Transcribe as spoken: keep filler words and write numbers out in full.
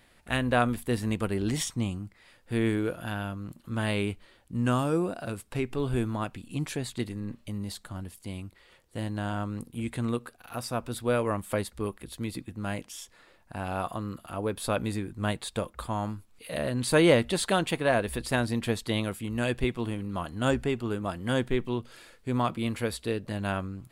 And um, if there's anybody listening who um, may know of people who might be interested in, in this kind of thing, then um, you can look us up as well. We're on Facebook. It's Music with Mates, uh, on our website, music with mates dot com. And so, yeah, just go and check it out if it sounds interesting, or if you know people who might know people who might know people who might be interested, then um,